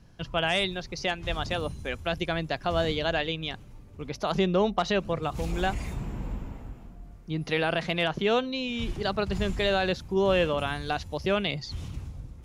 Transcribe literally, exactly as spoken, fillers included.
para él, no es que sean demasiados, pero prácticamente acaba de llegar a línea porque estaba haciendo un paseo por la jungla. Y entre la regeneración y, y la protección que le da el escudo de Dora en las pociones